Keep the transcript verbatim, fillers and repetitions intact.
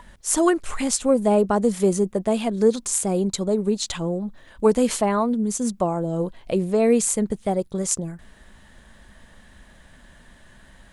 So impressed were they by the visit that they had little to say until they reached home, where they found Missus Barlow a very sympathetic listener.